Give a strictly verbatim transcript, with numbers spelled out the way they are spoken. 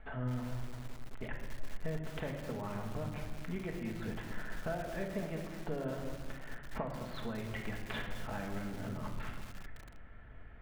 Uh, yeah, it takes a while, but you get used to it. Uh, I think it's the fastest way to get iron enough.